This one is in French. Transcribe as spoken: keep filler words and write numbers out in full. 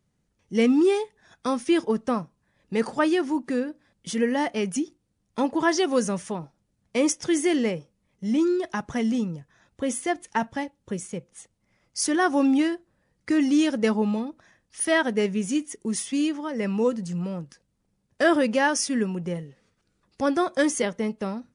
Les miens en firent autant. Mais croyez-vous que je le leur ai dit? Encouragez vos enfants, instruisez-les, ligne après ligne, précepte après précepte. Cela vaut mieux que lire des romans, faire des visites ou suivre les modes du monde. Un regard sur le modèle. Pendant un certain temps,